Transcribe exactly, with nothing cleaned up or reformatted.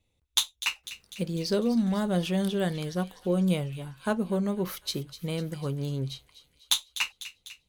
Erizooba omu mwabazyo enjura neeza kuhonyerera habeho n'obufuki n'embeho nyingi.